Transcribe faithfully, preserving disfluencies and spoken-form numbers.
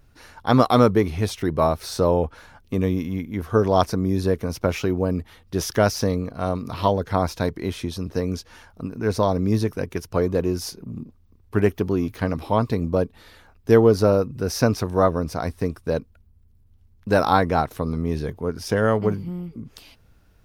I'm a, I'm a big history buff, so you know you, you've heard lots of music, and especially when discussing um, Holocaust type issues and things, there's a lot of music that gets played that is predictably kind of haunting. But there was a the sense of reverence, I think, that that I got from the music. What, Sarah? What? Mm-hmm.